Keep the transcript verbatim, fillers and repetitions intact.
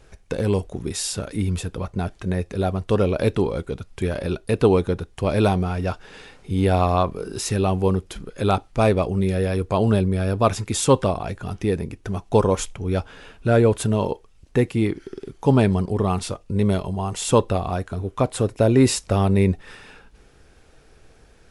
että elokuvissa ihmiset ovat näyttäneet elävän todella etuoikeutettuja, etuoikeutettua elämää ja, ja siellä on voinut elää päiväunia ja jopa unelmia ja varsinkin sota-aikaan tietenkin tämä korostuu. Ja Lea Joutseno teki komeimman uransa nimenomaan sota-aikaan. Kun katsoo tätä listaa, niin